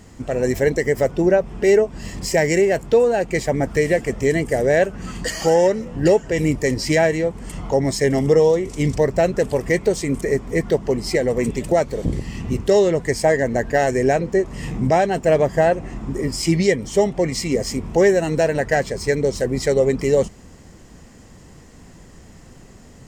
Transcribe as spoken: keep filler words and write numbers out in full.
para la diferente jefatura, pero se agrega toda aquella materia que tiene que ver con lo penitenciario, como se nombró hoy, importante porque estos, estos policías, los veinticuatro, y todos los que salgan de acá adelante, van a trabajar, si bien son policías y pueden andar en la calle haciendo servicio doscientos veintidós,